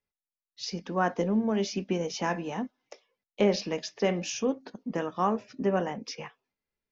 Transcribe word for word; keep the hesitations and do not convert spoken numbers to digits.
Situat en un municipi de Xàbia, és l'extrem sud del Golf de València.